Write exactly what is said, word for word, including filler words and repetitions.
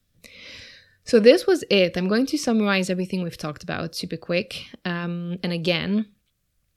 So this was it. I'm going to summarize everything we've talked about super quick. Um, and again,